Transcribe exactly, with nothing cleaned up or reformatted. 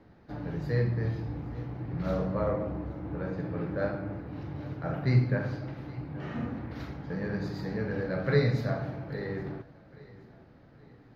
Presentes, estimado párroco, gracias por estar, artistas, señores y señores de la prensa. Eh,